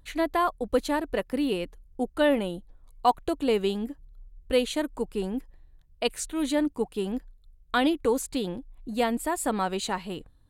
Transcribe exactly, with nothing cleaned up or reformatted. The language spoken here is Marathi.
उष्णता उपचार प्रक्रियेत उकळणे, autoclaving, pressure cooking, extrusion cooking आणि टोस्टिंग यांचा समावेश आहे.